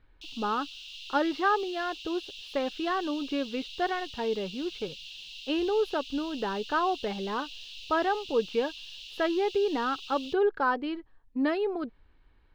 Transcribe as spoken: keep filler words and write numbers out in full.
માં અલજામિઆ તુસ સૈફિયાનું જે વિસ્તરણ થઈ રહ્યું છે એનું સપનું દાયકાઓ પહેલાં પરમ પૂજ્ય સૈયદિના અબ્દુલ કાદિર નઈમુદ્દીન